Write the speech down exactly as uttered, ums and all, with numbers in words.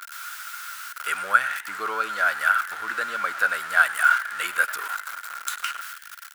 ĩmwe igũrũ wa inyanya ũhũrithanie maita na inyanya nĩ ithatũ.